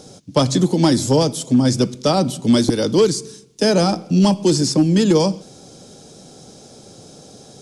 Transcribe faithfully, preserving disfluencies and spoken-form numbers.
O partido com mais votos, com mais deputados, com mais vereadores, terá uma posição melhor